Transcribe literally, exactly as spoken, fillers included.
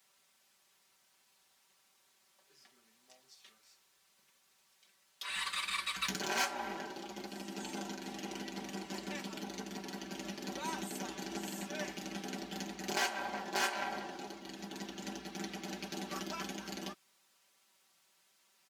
This is going to be monstrous. That sounds sick!